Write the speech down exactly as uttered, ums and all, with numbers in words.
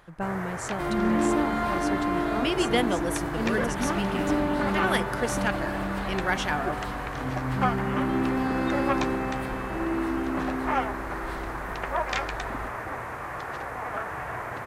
bound myself to myself by certain Maybe then they'll listen to the words I'm speaking. Kind of like Chris Tucker in Rush Hour.